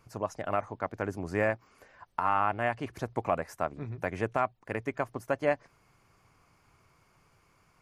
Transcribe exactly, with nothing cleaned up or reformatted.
co vlastně anarchokapitalismus je a na jakých předpokladech staví. Mm-hmm. Takže ta kritika v podstatě